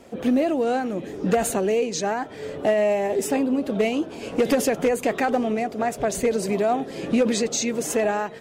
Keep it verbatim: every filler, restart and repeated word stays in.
O primeiro ano dessa lei já é, está indo muito bem e eu tenho certeza que a cada momento mais parceiros virão e o objetivo será